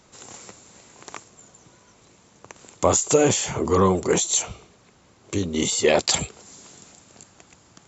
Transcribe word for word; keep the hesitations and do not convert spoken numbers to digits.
поставь громкость пятьдесят